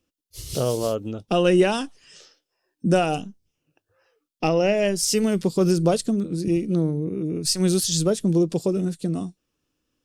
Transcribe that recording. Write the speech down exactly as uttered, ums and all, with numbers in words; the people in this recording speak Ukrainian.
Та ладно. Але я, да. Але всі мої походи з батьком, ну, всі мої зустрічі з батьком були походами в кіно.